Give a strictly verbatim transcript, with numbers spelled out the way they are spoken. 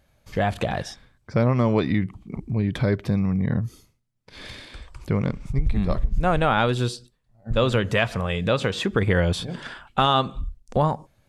draft guys. Because I don't know what you what you typed in when you're doing it. You can keep mm. talking. No, no, I was just. Those are definitely those are superheroes. Yeah. Um, well,